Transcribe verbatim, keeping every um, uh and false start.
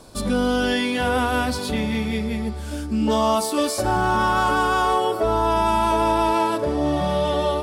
Ganhaste nosso Salvador.